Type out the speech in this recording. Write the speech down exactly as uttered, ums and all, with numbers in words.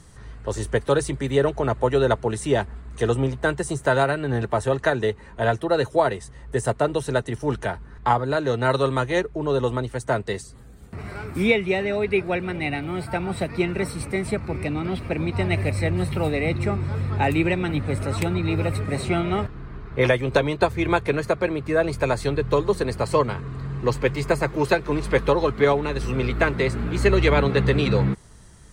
Los inspectores impidieron, con apoyo de la policía, que los militantes se instalaran en el Paseo Alcalde a la altura de Juárez, desatándose la trifulca. Habla Leonardo Almaguer, uno de los manifestantes. Y el día de hoy de igual manera, ¿no? Estamos aquí en resistencia porque no nos permiten ejercer nuestro derecho a libre manifestación y libre expresión, ¿no? El ayuntamiento afirma que no está permitida la instalación de toldos en esta zona. Los petistas acusan que un inspector golpeó a una de sus militantes y se lo llevaron detenido.